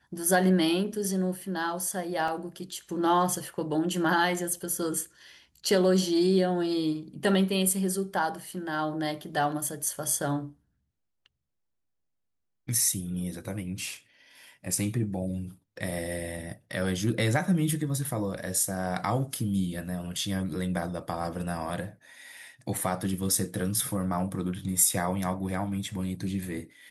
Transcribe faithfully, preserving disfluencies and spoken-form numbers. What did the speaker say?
dos alimentos e no final sair algo que, tipo, nossa, ficou bom demais e as pessoas te elogiam e, e também tem esse resultado final, né, que dá uma satisfação. Sim, exatamente. É sempre bom. É, é, ju- é exatamente o que você falou, essa alquimia, né? Eu não tinha lembrado da palavra na hora. O fato de você transformar um produto inicial em algo realmente bonito de ver.